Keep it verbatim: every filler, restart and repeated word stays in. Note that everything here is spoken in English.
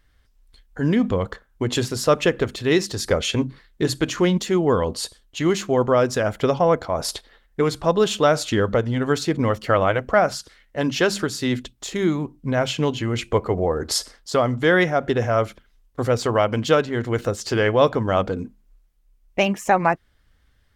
Her new book, which is the subject of today's discussion, is Between Two Worlds, Jewish War Brides After the Holocaust. It was published last year by the University of North Carolina Press and just received two National Jewish Book Awards. So I'm very happy to have Professor Robin Judd here with us today. Welcome, Robin. Thanks so much.